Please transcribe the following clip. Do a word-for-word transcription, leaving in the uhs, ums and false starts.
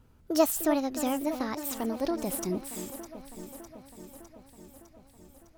Just sort of observe the thoughts from a little distance.